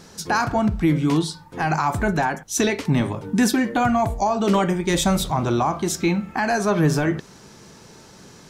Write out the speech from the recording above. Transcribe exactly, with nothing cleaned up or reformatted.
Tap on previews and after that select never. This will turn off all the notifications on the lock screen, and as a result